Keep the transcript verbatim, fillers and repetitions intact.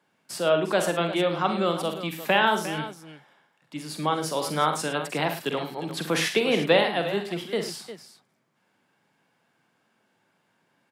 Das Lukas-Evangelium haben wir uns auf die Versen dieses Mannes aus Nazareth geheftet, um, um zu verstehen, wer er wirklich ist.